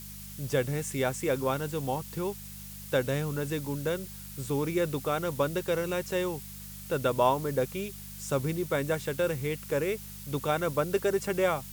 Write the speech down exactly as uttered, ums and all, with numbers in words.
जॾहिं सियासी अॻवान जो मौतु थियो, तॾहिं हुन जे गुंडनि ज़ोरीअ दुकान बंदि करण लाइ चयो, त दॿाउ में ॾकी सभिनी पंहिंजा शटर हेठि करे दुकान बंदि करे छॾिया।